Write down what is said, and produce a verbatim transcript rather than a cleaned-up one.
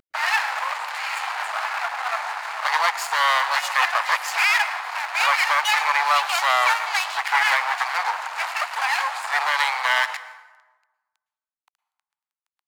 He likes the likes K-pop. He likes dancing and he loves uh, the Korean language and Hangul. Is he learning uh,